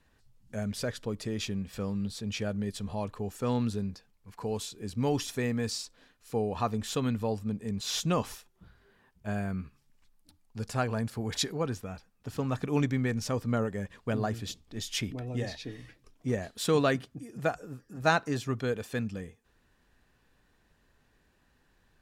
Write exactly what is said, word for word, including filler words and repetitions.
um, sexploitation films, and she had made some hardcore films, and of course is most famous for having some involvement in Snuff. Um, the tagline for which, what is that? The film that could only be made in South America where mm. life is is cheap. Where life yeah. is cheap. Yeah. So like that that is Roberta Findlay.